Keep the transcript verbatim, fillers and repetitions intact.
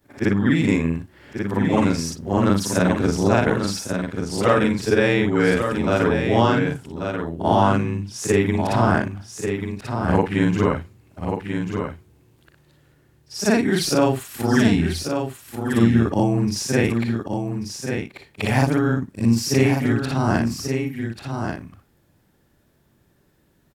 the reading from one of, one of Seneca's letters, Seneca's starting today with starting letter today one, with letter one on saving time. Saving time. I hope you enjoy. I hope you enjoy. Set yourself free. Set yourself free for your own sake. For your own sake. Gather and save Gather your time. Save your time.